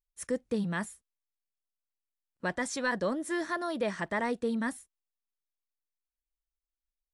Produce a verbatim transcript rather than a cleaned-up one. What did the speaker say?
作っています。私はドンズーハノイで働いています。